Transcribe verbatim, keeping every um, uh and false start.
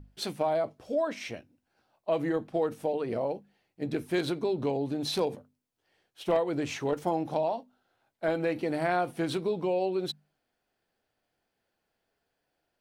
Diversify a portion of your portfolio into physical gold and silver. Start with a short phone call, and they can have physical gold and